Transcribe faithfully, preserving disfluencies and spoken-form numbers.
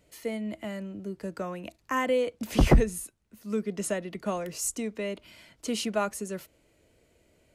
Finn and Luca going at it because Luca decided to call her stupid. Tissue boxes are